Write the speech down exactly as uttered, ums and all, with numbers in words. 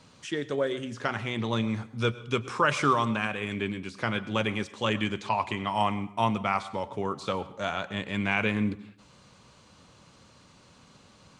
appreciate the way he's kind of handling the the pressure on that end and just kind of letting his play do the talking on on the basketball court. So uh, in, in that end,